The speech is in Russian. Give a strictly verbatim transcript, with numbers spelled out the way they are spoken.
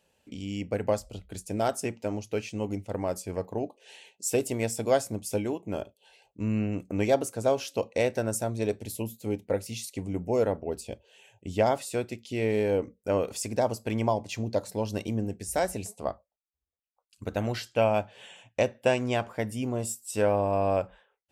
и борьба с прокрастинацией, потому что очень много информации вокруг. С этим я согласен абсолютно. М, Но я бы сказал, что это на самом деле присутствует практически в любой работе. Я все-таки всегда воспринимал, почему так сложно именно писательство, потому что это необходимость а,